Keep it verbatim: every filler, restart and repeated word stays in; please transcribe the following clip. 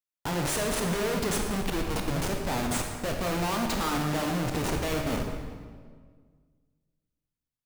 I have so severely disappointed you with your offense that for a long time no one has disobeyed me.